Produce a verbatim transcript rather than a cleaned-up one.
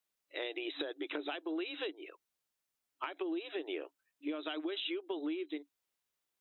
And he said, because I believe in you. I believe in you. He goes, I wish you believed in